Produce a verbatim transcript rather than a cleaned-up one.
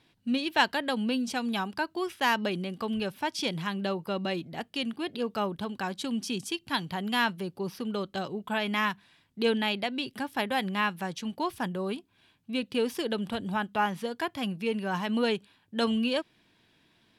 Mỹ và các đồng minh trong nhóm các quốc gia bảy nền công nghiệp phát triển hàng đầu G bảy đã kiên quyết yêu cầu thông cáo chung chỉ trích thẳng thắn Nga về cuộc xung đột ở Ukraine. Điều này đã bị các phái đoàn Nga và Trung Quốc phản đối. Việc thiếu sự đồng thuận hoàn toàn giữa các thành viên G hai mươi đồng nghĩa